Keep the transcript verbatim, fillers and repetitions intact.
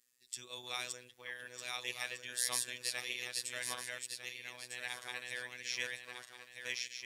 to a island where they had to do something that I had to try to understand, you know, and then after that, they're in the ship, fish.